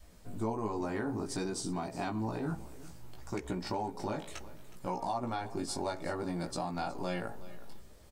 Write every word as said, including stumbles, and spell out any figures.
go to a layer. Let's say this is my M layer. Click Control click. It will automatically select everything that's on that layer.